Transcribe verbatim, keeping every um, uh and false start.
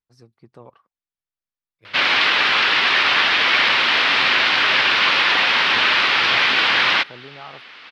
أعزف جيتار. خلّيني أعرف